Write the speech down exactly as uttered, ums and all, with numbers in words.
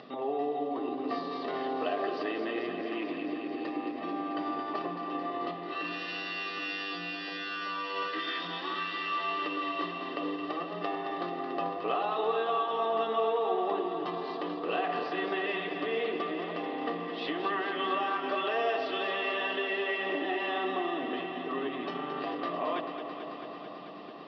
Always black as they may be. Fly with them always black as they may be, shimmering like a Leslie in M B three. Oh,